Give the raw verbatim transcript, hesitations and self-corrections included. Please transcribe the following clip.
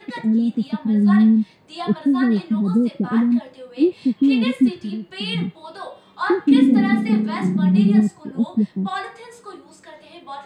दिया मिर्जा दिया मिर्जा ने लोगों से बात करते हुए क्लीनिक सिटी, पेड़ पौधों और किस तरह से वेस्ट मटेरियल्स को लोग पॉलिथीन्स को यूज करते हैं